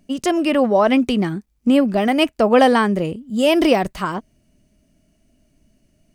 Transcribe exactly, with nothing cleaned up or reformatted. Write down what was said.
ಐಟಮ್‌ಗಿರೋ ವಾರಂಟಿನ ನೀವ್ ಗಣನೆಗ್ ತಗೊಳಲ್ಲ ಅಂದ್ರೆ ಏನ್ರಿ ಅರ್ಥ?!